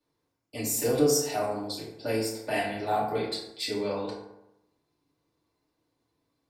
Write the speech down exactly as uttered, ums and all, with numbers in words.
Isildur's helm was replaced by an elaborate jewelled